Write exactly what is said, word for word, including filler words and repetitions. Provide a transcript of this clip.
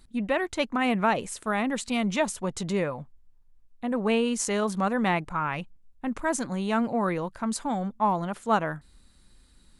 You'd better take my advice, for I understand just what to do." And away sails Mother Magpie, and presently young Oriole comes home all in a flutter.